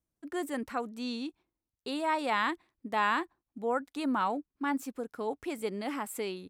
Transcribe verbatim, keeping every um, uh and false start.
गोजोनथाव दि ए.आइ.आ दा ब'र्ड गेमआव मानसिफोरखौ फेजेननो हासै।